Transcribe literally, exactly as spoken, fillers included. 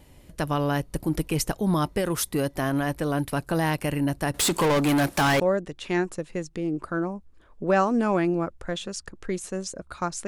Tavalla, että kun tekee sitä omaa perustyötään, ajatellaan nyt vaikka lääkärinä tai psykologina tai... Or the chance of his being colonel, well knowing what precious caprices of costly